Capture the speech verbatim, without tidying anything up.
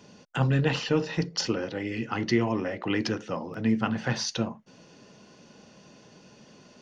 Amlinellodd Hitler ei eideoleg wleidyddol yn ei faniffesto.